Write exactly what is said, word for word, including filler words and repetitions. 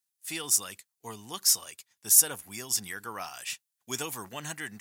feels like, or looks like the set of wheels in your garage. With over one hundred